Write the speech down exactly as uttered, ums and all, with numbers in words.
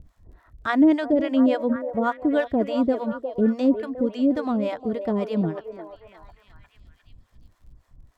അനനുകരണീയവും വാക്കുകൾക്കതീതവും എന്നേക്കും പുതിയതുമായ ഒരു കാര്യമാണ്.